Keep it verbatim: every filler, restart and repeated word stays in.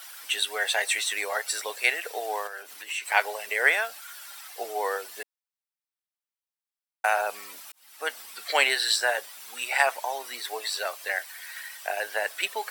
which is where Side Street Studio Arts is located, or the Chicagoland area, or the... Um, but the point is, is that we have all of these voices out there uh, that people